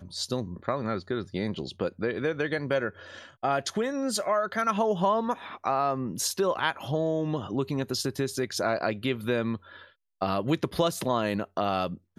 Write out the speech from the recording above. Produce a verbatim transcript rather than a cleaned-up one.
Still probably not as good as the Angels, but they're, they're, they're getting better. Uh, Twins are kind of ho-hum. Um, still at home, looking at the statistics, I, I give them, uh, with the plus line, uh,